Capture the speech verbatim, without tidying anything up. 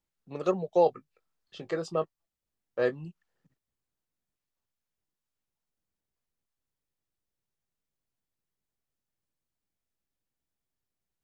من غير مقابل، عشان كده اسمها، فاهمني؟